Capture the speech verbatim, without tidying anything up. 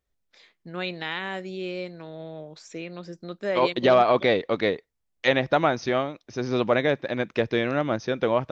No hay nadie, no sé, no sé, no te Oh, daría ya como va, ok, mucho. ok. En esta mansión, se, se supone que, est- en el- que estoy en una mansión, tengo